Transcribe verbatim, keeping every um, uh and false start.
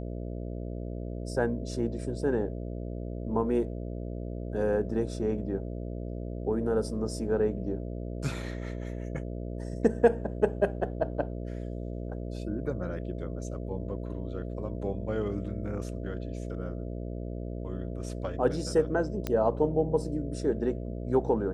Sen şeyi düşünsene. Mami e, direkt şeye gidiyor. Oyun arasında sigaraya gidiyor. Şeyi de merak ediyorum mesela, bomba kurulacak falan. Bombaya öldüğünde nasıl bir acı hissederdin? Oyunda Spike acı mesela. Hissetmezdin ki ya. Atom bombası gibi bir şey. Direkt yok oluyor.